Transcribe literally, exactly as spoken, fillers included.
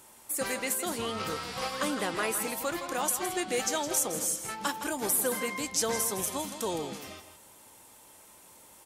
Seu bebê sorrindo, ainda mais se ele for o próximo bebê Johnson's. A promoção Bebê Johnson's voltou.